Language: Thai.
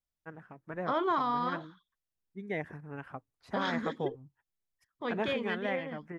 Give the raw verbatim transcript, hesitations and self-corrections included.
นั่นแหละครับไม่ได้แบบอ๋อเหรอ ทำให้มันยิ่งใหญ่ขนาดนั้นนะครับใช่ครับผม โหอันนั้นคืองานแรยเก่งนะเนี่ยกนะครับ